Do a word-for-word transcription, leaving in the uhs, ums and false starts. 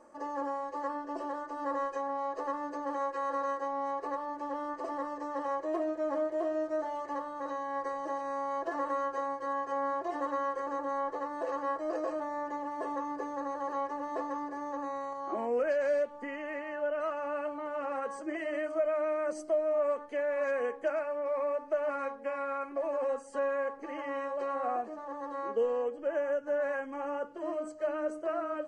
Dok zbede matunska straž